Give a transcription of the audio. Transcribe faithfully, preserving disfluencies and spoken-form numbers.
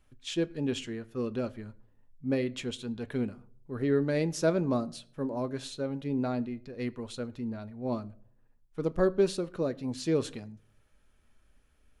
ship industry of Philadelphia, made Tristan da Cunha, where he remained seven months from August seventeen ninety to April seventeen ninety-one for the purpose of collecting sealskin.